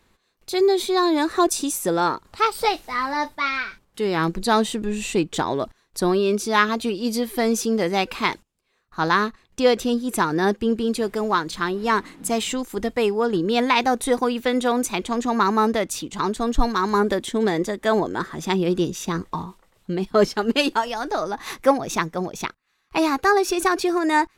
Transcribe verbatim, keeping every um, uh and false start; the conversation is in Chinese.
真的是让人好奇死了。他睡着了吧？对啊，不知道是不是睡着了。总而言之啊，他就一直分心的在看。好啦，第二天一早呢，冰冰就跟往常一样，在舒服的被窝里面赖到最后一分钟才匆匆忙忙的起床，匆匆忙忙的出门。这跟我们好像有一点像哦。没有，小妹摇摇头了，跟我像跟我像。哎呀，到了学校之后呢，